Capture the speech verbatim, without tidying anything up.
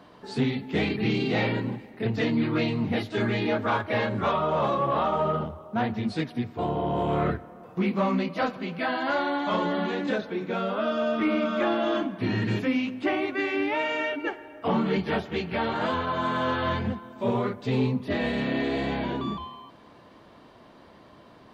C K B N, continuing history of rock and roll, nineteen sixty-four. We've only just begun, only just begun, begun. C K B N, only just begun, fourteen ten.